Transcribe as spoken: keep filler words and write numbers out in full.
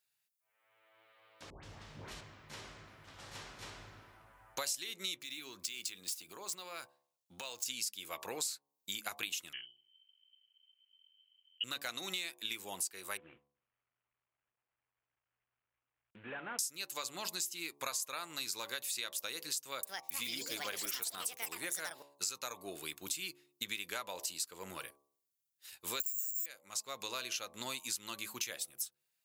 Последний период деятельности Грозного – Балтийский вопрос и опричнина. Накануне Ливонской войны. Для нас нет возможности пространно излагать все обстоятельства Великой борьбы шестнадцатого века за торговые пути и берега Балтийского моря. В этой борьбе Москва была лишь одной из многих участниц.